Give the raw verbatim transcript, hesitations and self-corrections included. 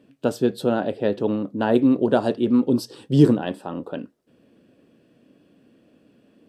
dass wir zu einer Erkältung neigen oder halt eben uns Viren einfangen können.